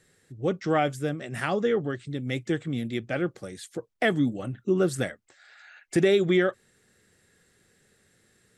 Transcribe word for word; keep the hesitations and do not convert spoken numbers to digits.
what drives them, and how they are working to make their community a better place for everyone who lives there. Today, we are